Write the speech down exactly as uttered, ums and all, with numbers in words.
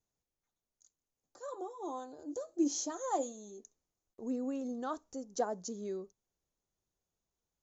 Come on, don't be shy. We will not judge you.